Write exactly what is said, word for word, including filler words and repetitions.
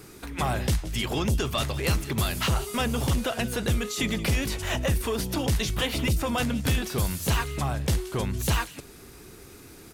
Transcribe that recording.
Mal, die Runde war doch ernst gemeint. Hat meine Runde eins ein Image hier gekillt? Elfo ist tot, ich sprech nicht von meinem Bild. Komm, sag mal, komm, sag